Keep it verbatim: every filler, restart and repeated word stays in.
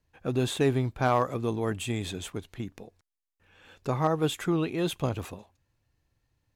of the saving power of the Lord Jesus with people. The harvest truly is plentiful,